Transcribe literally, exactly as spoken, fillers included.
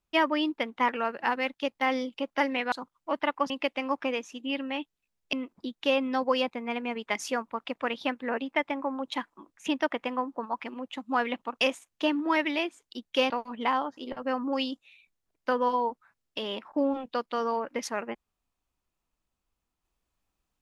Ya voy a intentarlo, a, a ver qué tal, qué tal me va. Otra cosa que tengo que decidirme en, y que no voy a tener en mi habitación, porque por ejemplo, ahorita tengo muchas, siento que tengo como que muchos muebles, porque es qué muebles y qué en todos lados, y lo veo muy todo eh, junto, todo desordenado.